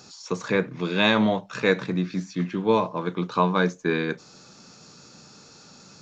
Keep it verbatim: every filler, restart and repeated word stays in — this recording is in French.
ça serait vraiment très, très difficile, tu vois. Avec le travail, c'est